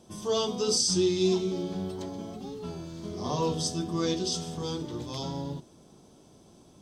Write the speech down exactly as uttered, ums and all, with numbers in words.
From the sea, love's the greatest friend of all.